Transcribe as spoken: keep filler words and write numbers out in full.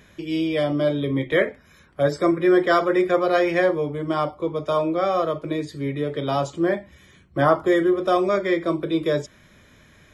E M L limited. इस company में क्या बड़ी खबर आई है वो भी मैं आपको बताऊंगा और अपने इस वीडियो के लास्ट में मैं आपको ये भी बताऊंगा कि कंपनी कैसे